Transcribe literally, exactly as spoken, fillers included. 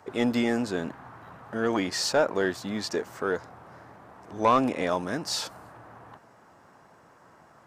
Indians and early settlers used it for lung ailments.